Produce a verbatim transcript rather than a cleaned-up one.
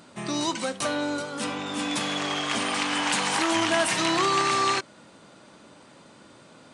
तू बता सुना सुना